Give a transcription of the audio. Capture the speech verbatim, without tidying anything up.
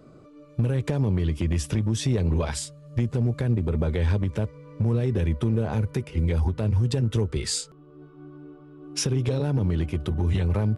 Mereka memiliki distribusi yang luas, ditemukan di berbagai habitat, mulai dari tundra Arktik hingga hutan hujan tropis. Serigala memiliki tubuh yang ramping